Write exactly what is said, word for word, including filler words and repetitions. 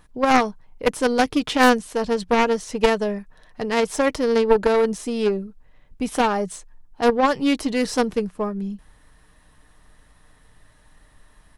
Well, it's a lucky chance that has brought us together, and I certainly will go and see you. Besides, I want you to do something for me.